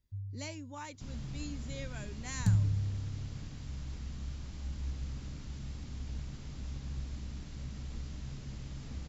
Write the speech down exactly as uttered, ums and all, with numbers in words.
Lay white with B zero now.